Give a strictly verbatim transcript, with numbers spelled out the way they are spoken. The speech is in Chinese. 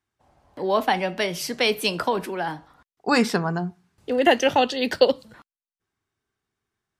我反正被是被紧扣住了。为什么呢？因为他只好这一口。